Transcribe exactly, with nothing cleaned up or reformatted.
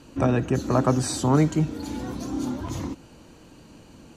Tá, aqui a placa do Sonic.